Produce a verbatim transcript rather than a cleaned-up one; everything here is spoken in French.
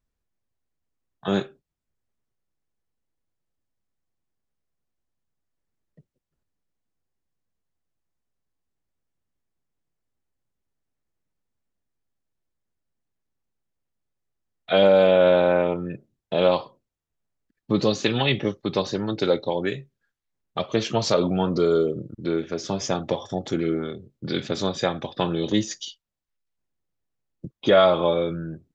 Ouais. Euh, alors, potentiellement, ils peuvent potentiellement te l'accorder. Après, je pense que ça augmente de, de façon assez importante le, de façon assez importante le risque, car, euh,